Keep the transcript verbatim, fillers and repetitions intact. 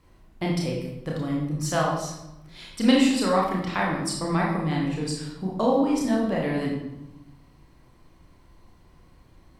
and take the blame themselves. Diminishers are often tyrants or micromanagers who always know better than